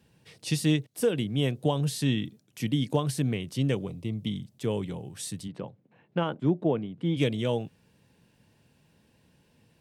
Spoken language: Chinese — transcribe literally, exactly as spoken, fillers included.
其实这里面光是举例，光是美金的稳定币就有十几种。那如果你第一个你用